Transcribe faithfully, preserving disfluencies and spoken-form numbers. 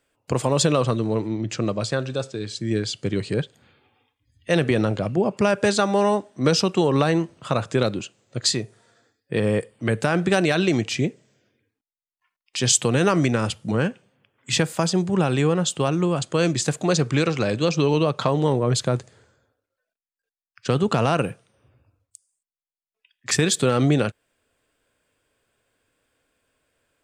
Προφανώς έλαουσαν το Μιτσό να πάσει, αν ήταν στις ίδιες περιοχές. Δεν πήγαιναν κάπου, απλά έπαιζαν μόνο μέσω του online χαρακτήρα τους. Εντάξει. Ε, μετά πήγαν οι άλλοι Μιτσοί και στον ένα μήνα, ας πούμε, είχε φάση που λαλεί ο ένας του άλλου, ας πούμε, εμπιστεύκουμε σε πλήρως, δηλαδή, του, ας του δω το account μου να μου κάνεις κάτι. Και του καλά ρε. Ξέρεις τον ένα μήνα.